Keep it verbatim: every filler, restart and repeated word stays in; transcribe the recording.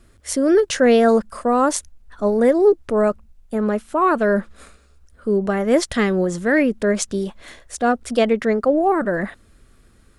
Soon the trail crossed a little brook, and my father, who by this time was very thirsty, stopped to get a drink of water.